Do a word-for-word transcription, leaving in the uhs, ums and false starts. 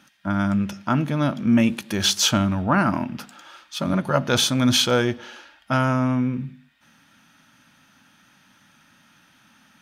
and I'm gonna make this turn around. So I'm gonna grab this, I'm gonna say, um,